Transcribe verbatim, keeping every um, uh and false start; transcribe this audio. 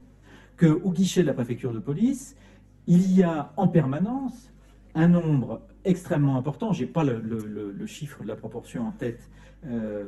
qu'au guichet de la préfecture de police, il y a en permanence un nombre extrêmement important, je n'ai pas le, le, le chiffre de la proportion en tête, euh,